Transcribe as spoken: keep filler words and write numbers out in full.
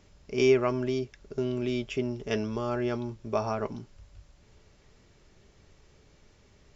A Ramli, Ng Li Chin and Mariam Baharom.